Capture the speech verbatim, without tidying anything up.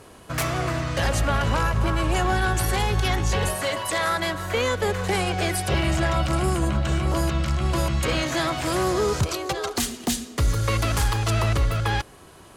Touch my heart, can you hear what I'm saying? Just sit down and feel the pain. It's deja vu, deja vu.